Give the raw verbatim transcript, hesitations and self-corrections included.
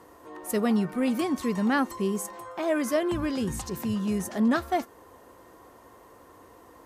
So when you breathe in through the mouthpiece, air is only released if you use enough effort